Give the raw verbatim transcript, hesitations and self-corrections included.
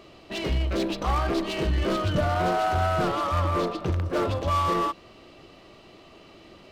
Until you love someone.